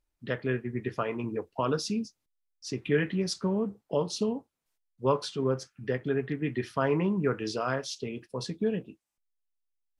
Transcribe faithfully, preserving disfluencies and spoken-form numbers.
declaratively defining your policies. Security as code also works towards declaratively defining your desired state for security.